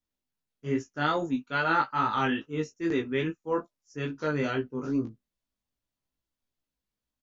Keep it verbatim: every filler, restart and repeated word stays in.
Está ubicada a al este de Belfort, cerca de Alto Rin.